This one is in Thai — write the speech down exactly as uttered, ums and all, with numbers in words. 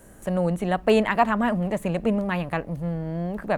สนุนศิลปินอ่ะก็ทำให้แต่ศิลปินมึงมาอย่างกันคือแบบ